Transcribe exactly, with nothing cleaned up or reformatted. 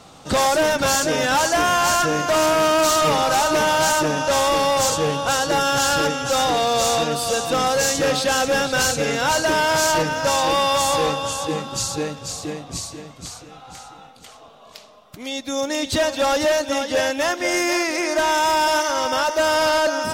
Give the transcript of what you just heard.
کار منی علم دار علم دار علم دار ستاره شب منی علم دار میدونی که جای دیگه نمیرم عدل